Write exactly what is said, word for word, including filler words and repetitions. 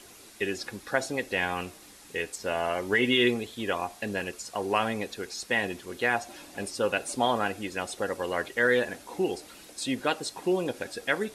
it is compressing it down, it's uh, radiating the heat off, and then it's allowing it to expand into a gas, and so that small amount of heat is now spread over a large area, and it cools. So you've got this cooling effect. So every